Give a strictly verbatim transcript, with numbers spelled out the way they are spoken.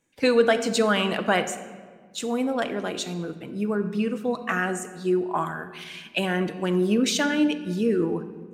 who would like to join, but join the Let Your Light Shine movement. You are beautiful as you are. And when you shine, you